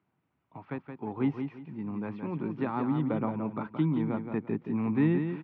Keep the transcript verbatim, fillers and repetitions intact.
en fait, au risque d'inondation, de se dire « Ah oui, bah alors mon parking il va peut-être être inondé ».